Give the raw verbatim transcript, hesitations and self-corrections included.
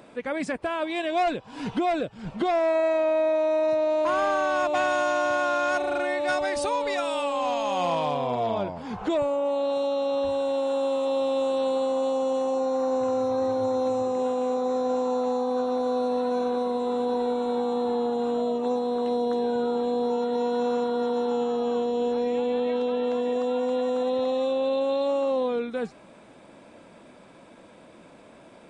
De cabeza está, viene gol, gol, gol. Amarga Vesubio. Gol.